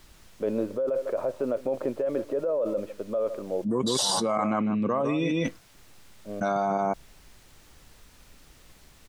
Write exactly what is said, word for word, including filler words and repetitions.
بالنسبه لك حاسس انك ممكن تعمل كده ولا مش في دماغك الموضوع؟ بص انا من رايي آه